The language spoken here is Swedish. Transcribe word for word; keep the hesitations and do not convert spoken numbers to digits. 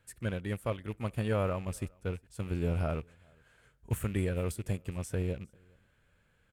Men det är en fallgrop man kan göra om man sitter som vi gör här och funderar och så tänker man sig en,